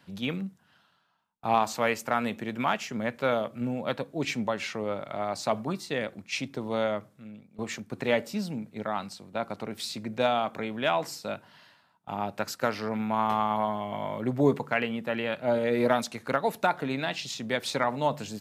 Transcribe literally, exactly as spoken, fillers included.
гимн своей страны перед матчем. Это, ну, это очень большое событие, учитывая, в общем, патриотизм иранцев, да, который всегда проявлялся. Так скажем, любое поколение итали... иранских игроков так или иначе себя все равно отождествляет